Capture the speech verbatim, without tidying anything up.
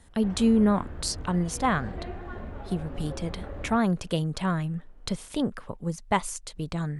I do not understand, he repeated, trying to gain time, to think what was best to be done.